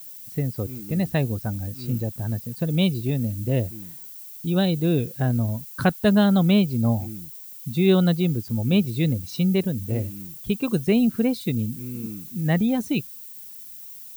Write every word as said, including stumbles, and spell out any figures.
戦争って言ってね、うんうん、西郷さんが死んじゃった話で、それ明治じゅうねんで、うん、いわゆるあの勝った側の明治の重要な人物も明治じゅうねんで死んでるんで、うん、結局全員フレッシュになりやすい